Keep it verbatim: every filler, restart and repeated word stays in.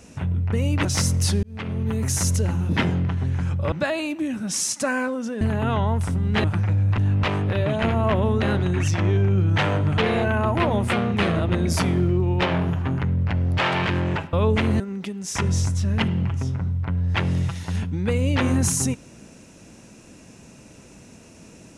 Maybe it's too mixed up. Oh, baby, the style is out from them. Yeah, all them is you. Yeah, all from them is you. Oh, inconsistent. Maybe I see.